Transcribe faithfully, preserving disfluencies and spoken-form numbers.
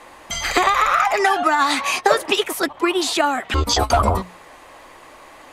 I don't know, brah. Those beaks look pretty sharp.